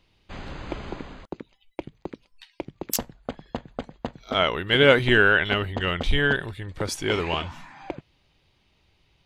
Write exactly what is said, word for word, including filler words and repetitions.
Alright, we made it out here, and now we can go in here, and we can press the other one.